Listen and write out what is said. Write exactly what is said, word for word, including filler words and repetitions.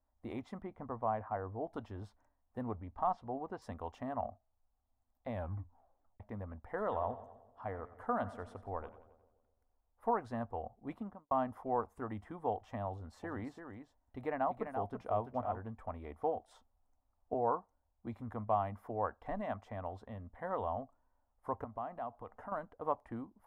the H M P can provide higher voltages than would be possible with a single channel. And, connecting them in parallel, higher currents are supported. For example, we can combine four thirty-two volt channels in series to get an output voltage of one hundred twenty-eight volts. Or, we can combine four ten amp channels in parallel for a combined output current of up to